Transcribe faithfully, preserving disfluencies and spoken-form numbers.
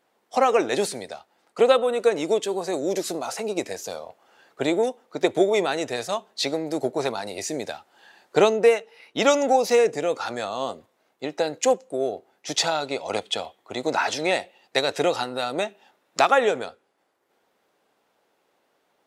허락을 내줬습니다. 그러다 보니까 이곳저곳에 우후죽순 막 생기게 됐어요. 그리고 그때 보급이 많이 돼서 지금도 곳곳에 많이 있습니다. 그런데 이런 곳에 들어가면 일단 좁고 주차하기 어렵죠. 그리고 나중에 내가 들어간 다음에 나가려면